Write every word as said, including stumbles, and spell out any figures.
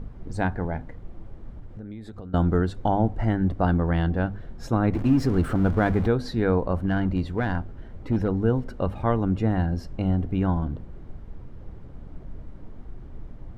Zacharek. The musical numbers, all penned by Miranda, slide easily from the braggadocio of nineties rap to the lilt of Harlem jazz and beyond.